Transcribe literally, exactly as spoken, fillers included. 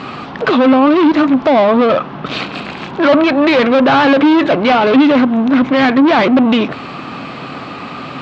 ขอร้องให้ทำต่อเถอะลดเงินเดือนก็ได้แล้วพี่สัญญาเลยที่จะทำทำงานทุกอย่างมันดี